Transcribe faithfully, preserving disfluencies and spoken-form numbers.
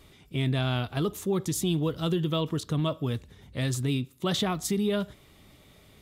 And uh, I look forward to seeing what other developers come up with as they flesh out Cydia.